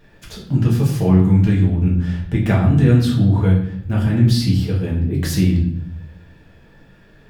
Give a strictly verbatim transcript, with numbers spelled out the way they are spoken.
und der Verfolgung der Juden begann deren Suche nach einem sicheren Exil.